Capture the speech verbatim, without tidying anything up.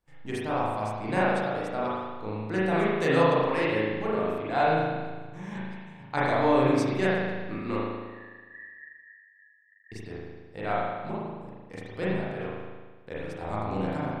Yo estaba fascinado, ¿sabes? Estaba completamente loco por ella y, bueno, al final acabó en un psiquiatra. No. Este, era, bueno, estupenda, pero, pero estaba como una cabra.